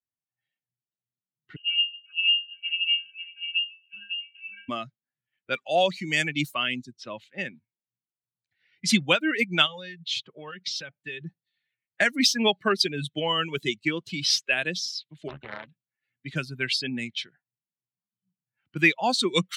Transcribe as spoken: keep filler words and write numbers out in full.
that all humanity finds itself in. You see, whether acknowledged or accepted, every single person is born with a guilty status before God because of their sin nature. But they also accrue